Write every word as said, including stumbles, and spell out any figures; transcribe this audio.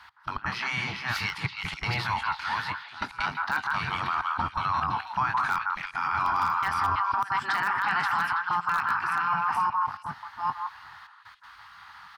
leží si vtipný súchod fúzy. I tak to vnímam podobnú poetka Mirka Havelová. Ja som včera prešla